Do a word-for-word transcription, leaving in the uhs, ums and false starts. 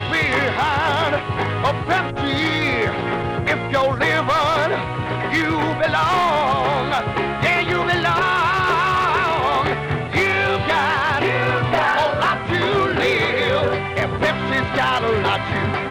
behind a Pepsi. If you're living, you belong. Yeah, you belong. You got, you got a lot to live. And Pepsi's got a lot to